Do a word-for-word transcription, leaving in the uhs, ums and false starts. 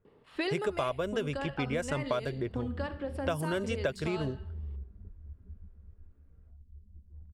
हिकु पाबंद विकिपीडिया संपादक ॾिठो त हुननि जी तक़रीरूं